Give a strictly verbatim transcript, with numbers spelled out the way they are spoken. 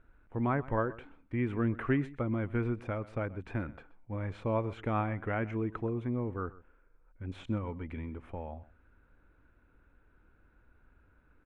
For my part, these were increased by my visits outside the tent, when I saw the sky gradually closing over and snow beginning to fall.